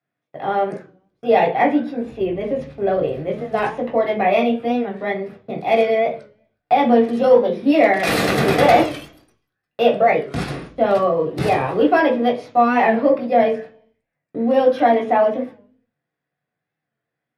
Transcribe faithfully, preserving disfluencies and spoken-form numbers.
Um, yeah, as you can see, this is floating. This is not supported by anything. My friend can edit it. And, but if we go over here and do this, it breaks. So, yeah, we found a glitch spot. I hope you guys will try this out with